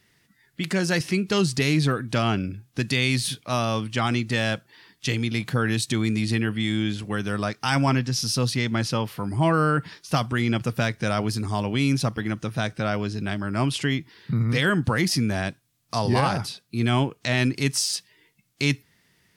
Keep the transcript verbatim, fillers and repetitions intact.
Because I think those days are done. The days of Johnny Depp, Jamie Lee Curtis doing these interviews where they're like, I want to disassociate myself from horror. Stop bringing up the fact that I was in Halloween. Stop bringing up the fact that I was in Nightmare on Elm Street. Mm-hmm. They're embracing that a yeah. lot, you know, and it's it.